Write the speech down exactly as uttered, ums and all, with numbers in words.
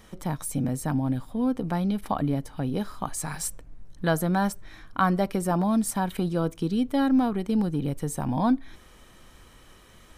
تقسیم زمان خود بین فعالیت‌های خاص است. لازم است اندک زمان صرف یادگیری در مورد مدیریت زمان